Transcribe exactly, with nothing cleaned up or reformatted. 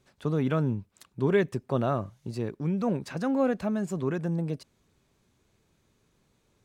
저도 이런 노래 듣거나 이제 운동 자전거를 타면서 노래 듣는 게